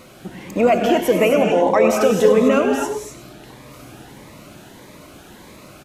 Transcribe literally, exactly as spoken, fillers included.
You had kits available. Are you still doing those?